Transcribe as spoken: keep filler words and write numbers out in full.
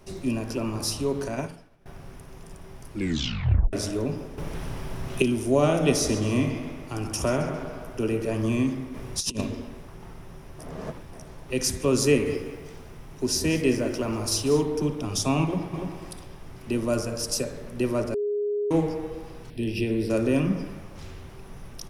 une acclamation car les yeux, ils voient le Seigneur en train de les gagner Sion. Exploser, pousser des acclamations tout ensemble, dévastation de Jérusalem,